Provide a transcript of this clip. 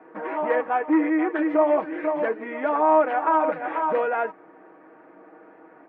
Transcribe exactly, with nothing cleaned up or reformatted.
یه قدیم شو یه دیار اب دولت